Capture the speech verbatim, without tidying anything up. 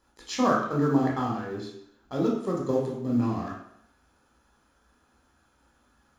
The chart under my eyes, I look for the Gulf of Manaar.